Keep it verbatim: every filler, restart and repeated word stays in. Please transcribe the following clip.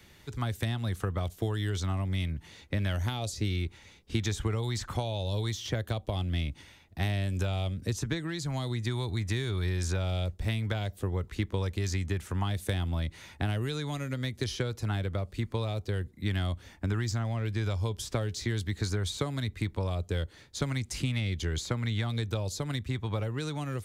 With my family for about four years, and I don't mean in their house. He he just would always call, always check up on me. And um, it's a big reason why we do what we do, is uh, paying back for what people like Izzy did for my family. And I really wanted to make this show tonight about people out there, you know, and the reason I wanted to do the Hope Starts Here is because there are so many people out there, so many teenagers, so many young adults, so many people, but I really wanted to